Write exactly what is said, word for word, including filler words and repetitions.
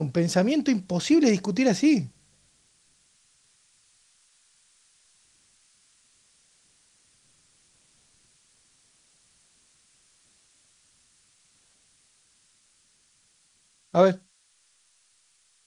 Un pensamiento imposible discutir así. A ver.